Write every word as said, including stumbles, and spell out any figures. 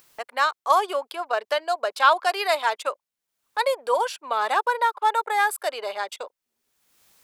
બાળકના અયોગ્ય વર્તનનો બચાવ કરી રહ્યા છો અને દોષ મારા પર નાખવાનો પ્રયાસ કરી રહ્યા છો.